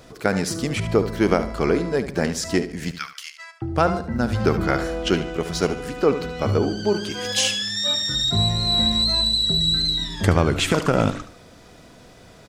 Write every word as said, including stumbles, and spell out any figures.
Spotkanie z kimś, kto odkrywa kolejne gdańskie widoki. Pan na widokach, czyli profesor Witold Paweł Burkiewicz. Kawałek świata